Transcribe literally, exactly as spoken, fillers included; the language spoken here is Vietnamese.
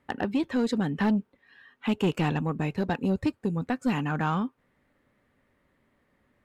bạn đã viết thơ cho bản thân, hay kể cả là một bài thơ bạn yêu thích từ một tác giả nào đó.